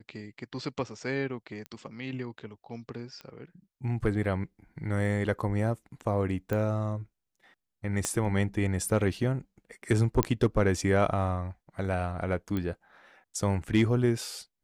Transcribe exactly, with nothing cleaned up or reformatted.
que, que tú sepas hacer o que tu familia o que lo compres, a ver. Mm, Pues mira, m- no, eh, la comida favorita en este momento y en esta región es un poquito parecida a, a la, a la tuya. Son frijoles,